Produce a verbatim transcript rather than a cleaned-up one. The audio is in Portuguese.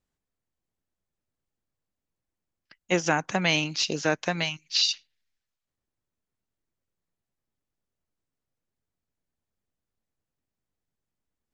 Exatamente, exatamente.